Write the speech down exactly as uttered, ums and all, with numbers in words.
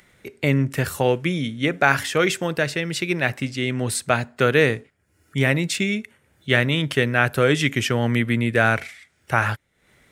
انتخابی یه بخشایش منتشر میشه که نتیجه مثبت داره. یعنی چی؟ یعنی اینکه نتایجی که شما میبینی در تحقیق